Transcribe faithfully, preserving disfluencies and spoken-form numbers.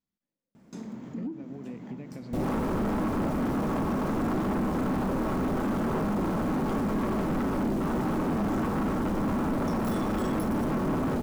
Gure irakasle.